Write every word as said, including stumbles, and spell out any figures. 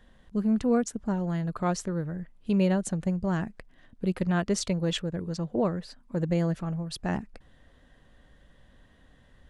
Looking towards the plowland across the river, he made out something black, but he could not distinguish whether it was a horse or the bailiff on horseback.